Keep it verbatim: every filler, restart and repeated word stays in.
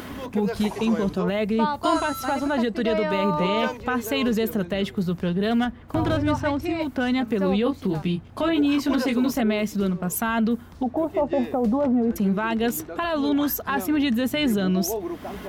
P U C em Porto Alegre, com participação da diretoria do B R D E, parceiros estratégicos do programa, com transmissão simultânea pelo YouTube. Com início no segundo semestre do ano passado, o curso ofertou duas mil e cem vagas para alunos acima de dezesseis anos.